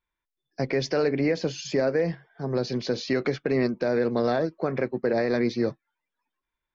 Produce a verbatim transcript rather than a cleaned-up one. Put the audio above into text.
Aquesta alegria s'associava amb la sensació que experimentava el malalt quan recuperava la visió.